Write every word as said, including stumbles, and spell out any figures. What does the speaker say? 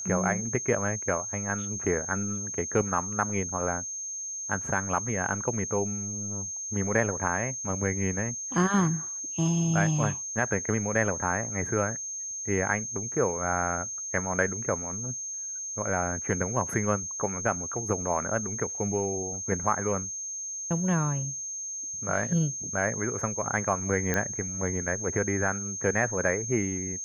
Kiểu Ừ. anh tiết kiệm ấy, kiểu anh ăn chỉ ăn cái cơm nắm năm nghìn, hoặc là ăn sang lắm thì là ăn cốc mì tôm, mì mỗ đen lẩu Thái ấy, mà mười nghìn ấy. À, Đấy, ôi, à, nhắc tới cái mì mỗ đen lẩu Thái ấy, ngày xưa ấy, thì anh đúng kiểu là cái món đấy đúng kiểu món gọi là truyền thống của học sinh luôn, cộng với cả một cốc rồng đỏ nữa, đúng kiểu combo huyền thoại luôn. đúng rồi. Đấy, Ừ. đấy, ví dụ xong có anh còn mười nghìn đấy, thì mười nghìn đấy buổi trưa đi ra ăn chơi net hồi đấy thì